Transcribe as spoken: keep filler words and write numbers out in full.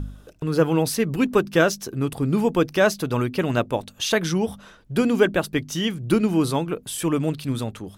Nous avons lancé Brut Podcast, notre nouveau podcast dans lequel on apporte chaque jour de nouvelles perspectives, de nouveaux angles sur le monde qui nous entoure.